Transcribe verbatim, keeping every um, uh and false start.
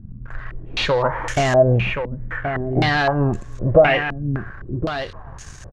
Sure. And sure. And, and but and, but